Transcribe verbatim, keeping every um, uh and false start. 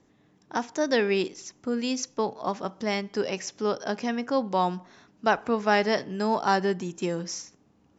after the raids police spoke of a plan to explode a chemical bomb but provided no other details